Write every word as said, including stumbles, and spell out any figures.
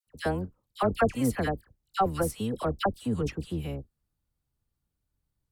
جنگ اور پتلی سڑک اب وسیع اور پکی ہو چکی ہے۔